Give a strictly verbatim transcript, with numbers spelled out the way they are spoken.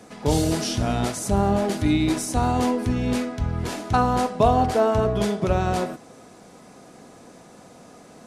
Concha, salve, salve, a bota do bravo.